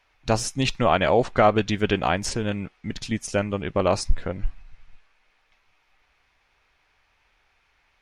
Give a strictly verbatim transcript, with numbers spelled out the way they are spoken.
Das ist nicht nur eine Aufgabe, die wir den einzelnen Mitgliedsländern überlassen können.